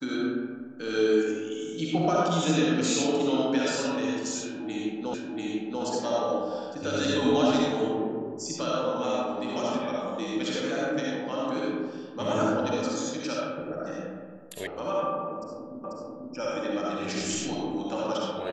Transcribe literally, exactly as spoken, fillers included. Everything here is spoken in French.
qu'il euh, ne faut pas qu'ils aient l'impression qu'ils n'ont personne qui se connaît. Non, non c'est pas bon. C'est-à-dire que moi, j'ai compris. Si par exemple, on m'a raconté, moi, je ne vais pas raconter, mais je vais faire comprendre que maman a raconté parce que c'est ce que tu as fait la terre. Oui. Maman, tu as fait des papiers, je suis autant, moi,